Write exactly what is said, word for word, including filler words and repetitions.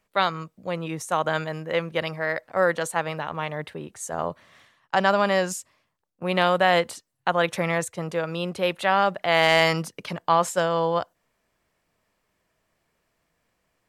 from when you saw them and them getting hurt or just having that minor tweak. So another one is we know that athletic trainers can do a mean tape job and can also